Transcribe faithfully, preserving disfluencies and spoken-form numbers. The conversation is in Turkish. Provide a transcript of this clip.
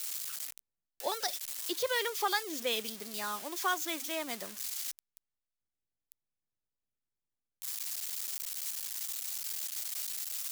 Onu da iki bölüm falan izleyebildim ya. Onu fazla izleyemedim.